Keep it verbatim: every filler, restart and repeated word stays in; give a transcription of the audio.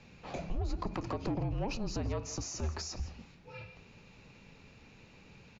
Музыка, под которую можно заняться сексом.